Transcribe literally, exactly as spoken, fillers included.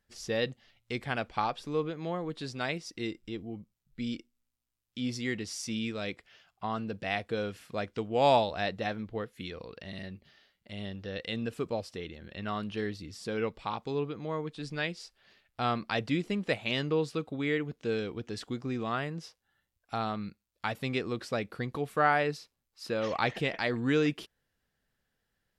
said, it kind of pops a little bit more, which is nice. It it will be easier to see like on the back of like the wall at Davenport Field and and uh, in the football stadium and on jerseys. So it'll pop a little bit more, which is nice. Um, I do think the handles look weird with the with the squiggly lines. Um, I think it looks like crinkle fries. So I can't. I really can't